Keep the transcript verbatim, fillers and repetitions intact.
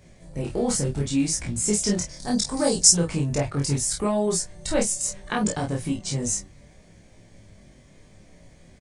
They also produce consistent and great-looking decorative scrolls, twists and other features.